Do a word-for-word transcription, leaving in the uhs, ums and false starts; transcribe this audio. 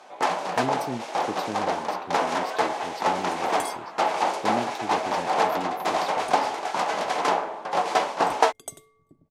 Hamilton quaternions can be used to replace many matrices, but not to represent every phosphorus.